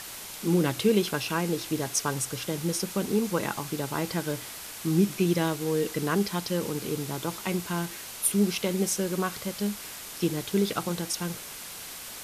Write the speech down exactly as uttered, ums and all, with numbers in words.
Natürlich wahrscheinlich wieder Zwangsgeständnisse von ihm, wo er auch wieder weitere Mitglieder wohl genannt hatte und eben da doch ein paar Zugeständnisse gemacht hätte, die natürlich auch unter Zwang